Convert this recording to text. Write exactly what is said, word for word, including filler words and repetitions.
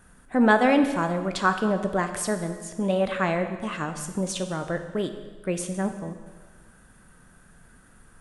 Her mother and father were talking of the black servants whom they had hired with the house of Mister Robert Waite, Grace's uncle.